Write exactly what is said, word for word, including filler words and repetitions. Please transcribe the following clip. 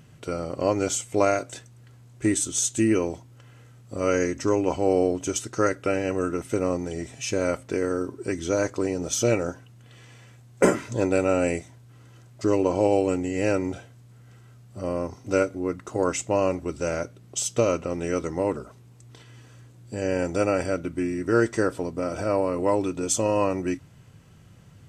uh, on this flat piece of steel, I drilled a hole just the correct diameter to fit on the shaft there, exactly in the center, and then I drilled a hole in the end uh, that would correspond with that stud on the other motor. And then I had to be very careful about how I welded this on, because